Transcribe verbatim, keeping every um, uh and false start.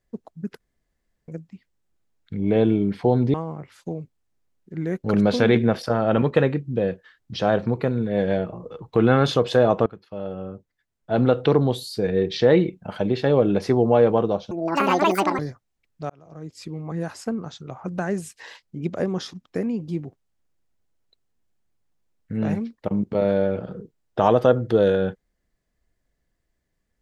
الكمبيوتر، الحاجات دي. اللي هي الفوم دي. اه الفوم، اللي هي الكرتون. والمشاريب نفسها انا ممكن اجيب، مش عارف، ممكن آه، كلنا نشرب شاي اعتقد، فاملى الترمس آه، شاي، اخليه شاي ولا اسيبه ميه برضه عشان. لو حد عايز يجيب ميه، لا لا، رايت تسيبه ميه احسن، عشان لو حد عايز يجيب اي مشروب تاني يجيبه. امم فاهم. طب آه، تعالى طيب، آه،